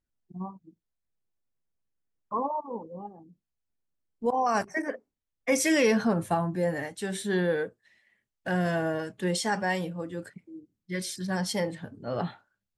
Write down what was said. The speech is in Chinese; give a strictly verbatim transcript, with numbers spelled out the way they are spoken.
哦哦，哇哇，这个，哎，这个也很方便哎，就是，呃，对，下班以后就可以直接吃上现成的了。